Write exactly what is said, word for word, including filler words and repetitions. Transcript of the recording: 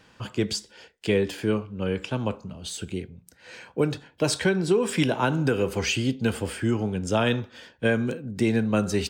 gibst, Geld für neue Klamotten auszugeben. Und das können so viele andere verschiedene Verführungen sein, ähm, denen man sich